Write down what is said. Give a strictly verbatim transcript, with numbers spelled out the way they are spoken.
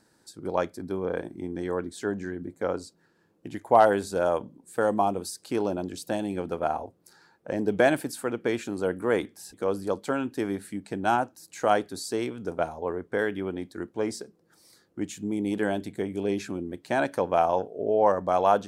So we like to do a, in aortic surgery because it requires a fair amount of skill and understanding of the valve. And the benefits for the patients are great because the alternative, if you cannot try to save the valve or repair it, you will need to replace it, which would mean either anticoagulation with mechanical valve or biological